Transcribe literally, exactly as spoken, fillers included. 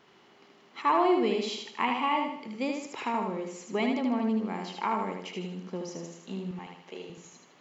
How I wish I had these powers when the morning rush hour train closes in my face.